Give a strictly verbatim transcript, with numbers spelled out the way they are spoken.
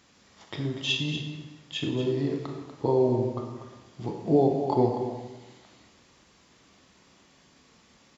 включи человек паук в окко